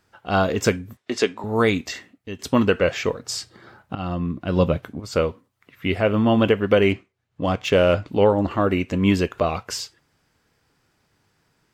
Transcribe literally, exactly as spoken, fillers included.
Uh, it's a it's a great. It's one of their best shorts. Um, I love that. So if you have a moment, everybody, watch uh, Laurel and Hardy, The Music Box.